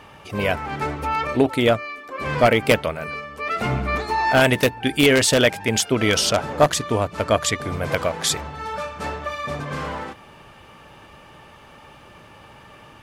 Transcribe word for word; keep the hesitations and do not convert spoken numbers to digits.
Lukija Kari Ketonen. Äänitetty Ear Selectin studiossa kaksituhattakaksikymmentäkaksi.